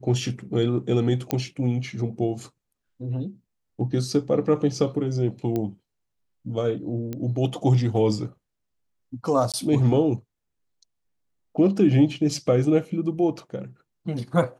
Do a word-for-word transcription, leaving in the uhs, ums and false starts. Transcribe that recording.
constitu... um elemento constituinte de um povo. Uhum. Porque se você para para pensar, por exemplo, vai, o, o boto cor-de-rosa. O clássico. Meu irmão, quanta gente nesse país não é filho do boto, cara?